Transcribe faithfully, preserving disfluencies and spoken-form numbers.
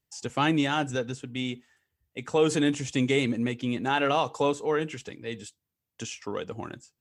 defying the odds that this would be a close and interesting game and making it not at all close or interesting. They just destroyed the Hornets.